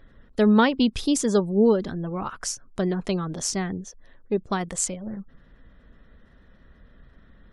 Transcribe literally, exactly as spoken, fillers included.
"There might be pieces of wood on the rocks, but nothing on the sands," replied the sailor.